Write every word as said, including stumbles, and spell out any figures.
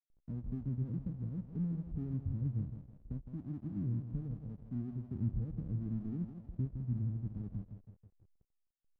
Als wir dieser Vergleich immer noch höhere Preise, dass die E U und Zoller auf chinesische Importe erheben will, wird die Lage weiter.